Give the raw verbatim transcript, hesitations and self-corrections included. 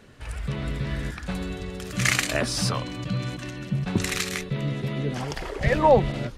Adesso. E l'uovo.